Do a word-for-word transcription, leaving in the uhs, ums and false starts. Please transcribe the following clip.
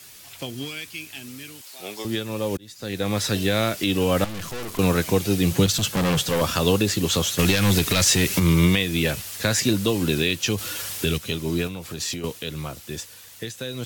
Un gobierno laborista irá más allá y lo hará mejor con los recortes de impuestos para los trabajadores y los australianos de clase media, casi el doble, de hecho, de lo que el gobierno ofreció el martes. Esta es nuestra